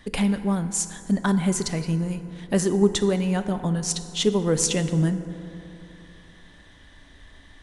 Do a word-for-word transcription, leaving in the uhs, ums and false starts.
became at once and unhesitatingly, as it would to any other honest, chivalrous gentleman,